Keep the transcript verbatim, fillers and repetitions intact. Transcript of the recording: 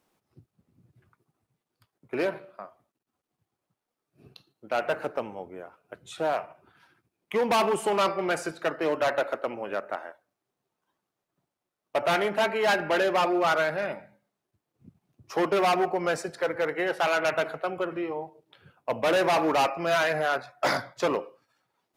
Clear? हाँ, data खत्म हो गया। अच्छा, क्यों बाबू सोना को मैसेज करते हो डाटा खत्म हो जाता है? पता नहीं था कि आज बड़े बाबू आ रहे हैं, छोटे बाबू को मैसेज कर करके सारा डाटा खत्म कर दिए हो, और बड़े बाबू रात में आए हैं आज। चलो